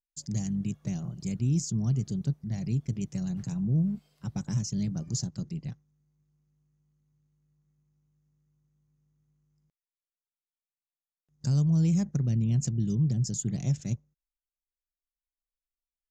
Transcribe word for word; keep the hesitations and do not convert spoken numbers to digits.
dan detail. Jadi semua dituntut dari kedetailan kamu, apakah hasilnya bagus atau tidak. Kalau mau lihat perbandingan sebelum dan sesudah efek,